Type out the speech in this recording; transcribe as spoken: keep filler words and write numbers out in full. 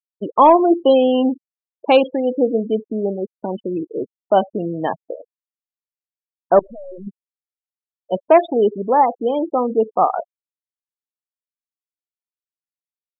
The only thing patriotism gets you in this country is fucking nothing. Okay? Especially if you're black, you ain't gonna get far.